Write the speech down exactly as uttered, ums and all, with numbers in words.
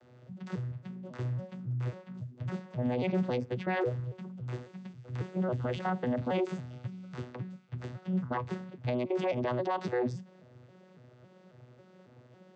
And then you can place the trim. You will push up into place. And you can tighten down the top screws.